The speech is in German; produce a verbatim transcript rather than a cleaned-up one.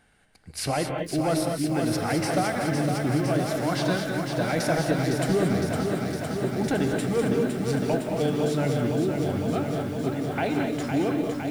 Im zweiten obersten Flur des Reichstages, wenn man sich die Hörer jetzt vorstellen, der Reichstag hat ja diese Türme. Und unter den Türmen sind auch sozusagen Büroräume. Und in einem Turm